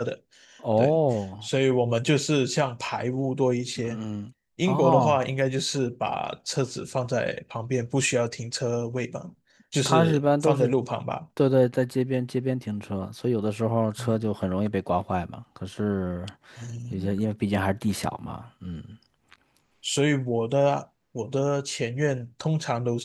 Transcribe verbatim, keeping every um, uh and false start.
的，对，哦，所以我们就是像排污多一些。嗯，英国的话，哦，应该就是把车子放在旁边，不需要停车位吧，就它是一是放在般都是，路旁吧。对对，在街边街边停车，所以有的时候车嗯就很容易被刮坏嘛。可是有些因为毕竟还是地小嘛，嗯，所以我的我的前院通常都